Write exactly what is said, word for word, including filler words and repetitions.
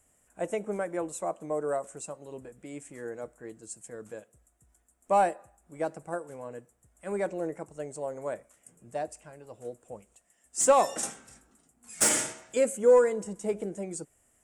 I think we might be able to swap the motor out for something a little bit beefier and upgrade this a fair bit. But we got the part we wanted, and we got to learn a couple things along the way. That's kind of the whole point. So, if you're into taking things